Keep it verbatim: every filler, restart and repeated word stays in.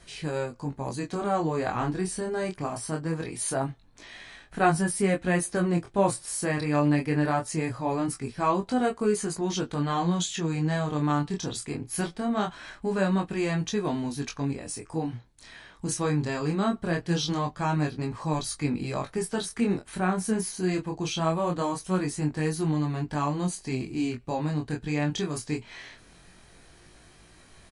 kompozitora Loja Andrisena i Klasa de Vriesa. Frances je predstavnik post-serijalne generacije holandskih autora koji se služe tonalnošću i neoromantičarskim crtama u veoma prijemčivom muzičkom jeziku. U svojim delima, pretežno kamernim, horskim i orkestarskim, Frances je pokušavao da ostvari sintezu monumentalnosti i pomenute prijemčivosti,